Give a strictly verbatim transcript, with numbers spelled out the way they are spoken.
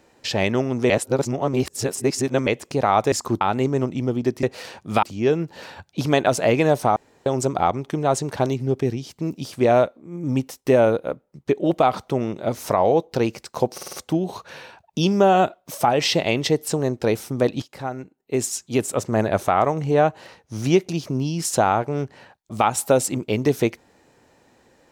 Erscheinungen das nur am Met gerade wahrnehmen und immer wieder variieren. Ich meine, aus eigener Erfahrung bei unserem Abendgymnasium kann ich nur berichten, ich wäre mit der Beobachtung, Frau trägt Kopftuch, immer falsche Einschätzungen treffen, weil ich kann es jetzt aus meiner Erfahrung her wirklich nie sagen, was das im Endeffekt